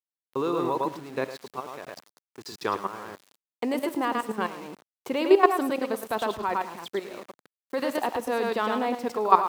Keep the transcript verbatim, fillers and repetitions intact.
Hello and welcome to the Indexical Podcast. This is John Meyer. And this is Madison Hine. Today we have something of a special podcast for you. For this episode, John and I took a walk